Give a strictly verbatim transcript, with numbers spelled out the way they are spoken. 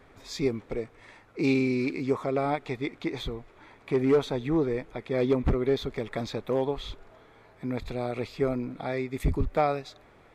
siempre. Y, y ojalá que, que eso, que Dios ayude a que haya un progreso que alcance a todos. En nuestra región hay dificultades,